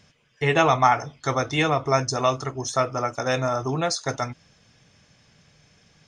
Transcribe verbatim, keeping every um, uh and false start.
Era la mar, que batia la platja a l'altre costat de la cadena de dunes que tancava.